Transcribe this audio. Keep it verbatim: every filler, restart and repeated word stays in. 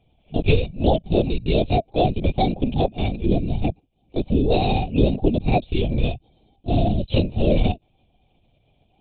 โอเคโน้ตเพิ่มนิดเดียวครับก่อนจะไปฟังคุณท็อปอ่านเรื่องนะครับก็คือว่าเรื่องคุณภาพเสียงเนี่ยเช่นเคยฮะ